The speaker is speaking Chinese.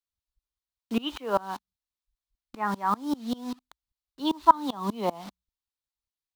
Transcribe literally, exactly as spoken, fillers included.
离者两阳一阴，阴方阳圆，